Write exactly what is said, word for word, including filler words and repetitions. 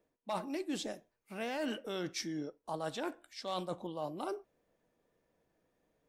Bak ne güzel. Reel ölçüyü alacak şu anda kullanılan.